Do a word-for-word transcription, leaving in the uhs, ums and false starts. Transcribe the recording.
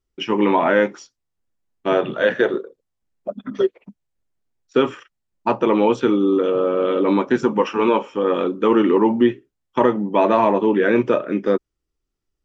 شغل مع اياكس. فالاخر صفر. حتى لما وصل آه، لما كسب برشلونة في الدوري الأوروبي خرج بعدها على طول. يعني انت انت